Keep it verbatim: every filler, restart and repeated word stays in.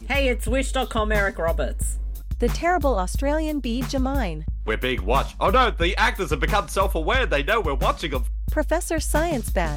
Hey, it's Wish dot com Eric Roberts. The terrible Australian bee Jamine. We're being watched. Oh no, the actors have become self-aware. They know we're watching them. Professor Science Bat.